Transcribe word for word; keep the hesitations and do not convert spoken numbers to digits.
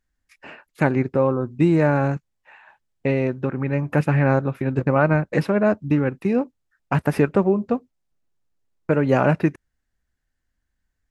salir todos los días, eh, dormir en casa ajena los fines de semana. Eso era divertido hasta cierto punto, pero ya ahora estoy